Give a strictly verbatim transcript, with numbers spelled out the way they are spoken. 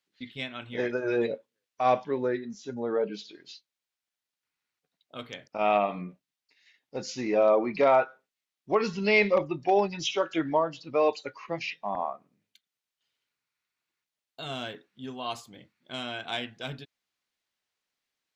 You can't unhear it. They, they operate in similar registers. Okay. Um, let's see. Uh, we got, what is the name of the bowling instructor Marge develops a crush on? Uh, you lost me. Uh, I I did.